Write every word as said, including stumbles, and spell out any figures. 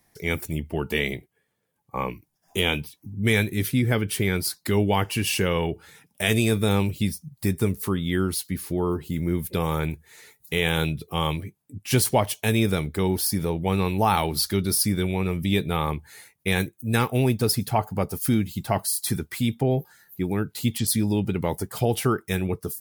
Anthony Bourdain. Um, and man, if you have a chance, go watch his show. Any of them, he did them for years before he moved on. And um, just watch any of them. Go see the one on Laos. Go to see the one on Vietnam. And not only does he talk about the food, he talks to the people. He learn, teaches you a little bit about the culture and what the